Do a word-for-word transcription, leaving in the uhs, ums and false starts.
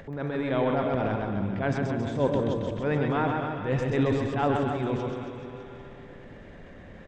una media hora para comunicarse con nosotros. Nos pueden llamar desde los Estados Unidos